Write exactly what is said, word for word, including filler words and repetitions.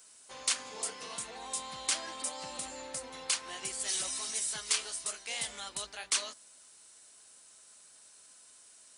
Por tu amor, tú. Me dicen loco mis amigos porque no hago otra cosa.